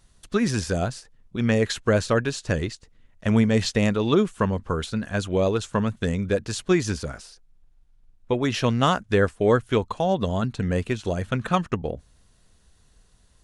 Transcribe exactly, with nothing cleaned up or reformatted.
pleases us, we may express our distaste, and we may stand aloof from a person as well as from a thing that displeases us. But we shall not therefore feel called on to make his life uncomfortable.